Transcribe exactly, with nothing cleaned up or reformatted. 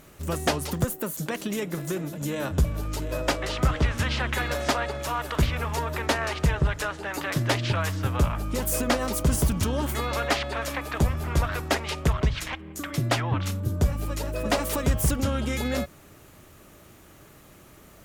Was aus, du wirst das Battle hier gewinnen, yeah. Ich mach dir sicher keinen zweiten Part, doch hier nur wohlgemerkt, der sagt, dass dein Text echt scheiße war. Jetzt im Ernst, bist du doof? Nur weil ich perfekte Runden mache, bin ich doch nicht fett, du Idiot. Wer verliert zu null gegen den